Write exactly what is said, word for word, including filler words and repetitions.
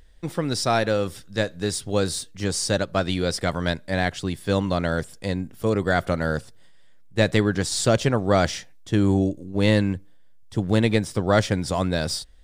From the side of that this was just set up by the U S government and actually filmed on Earth and photographed on Earth, that they were just such in a rush to win to win against the Russians on this